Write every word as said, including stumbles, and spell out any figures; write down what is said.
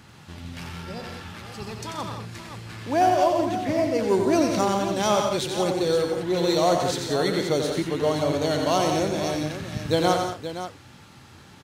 So they're common. Well, over in Japan they were really common. Now at this point they really are disappearing because people are going over there and buying them, and they're not. They're not.